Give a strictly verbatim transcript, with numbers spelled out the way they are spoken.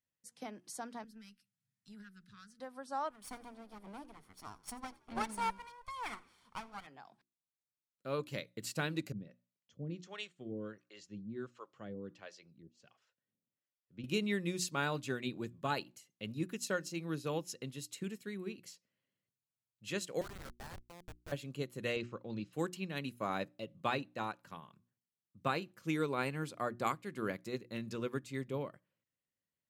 can sometimes make you have a positive result, or sometimes you have a negative result. So, like, what's happening there? I want to know. Okay, it's time to commit. twenty twenty-four is the year for prioritizing yourself. Begin your new smile journey with Byte, and you could start seeing results in just two to three weeks. Just order your impression kit today for only fourteen ninety-five at byte dot com. Byte clear liners are doctor-directed and delivered to your door.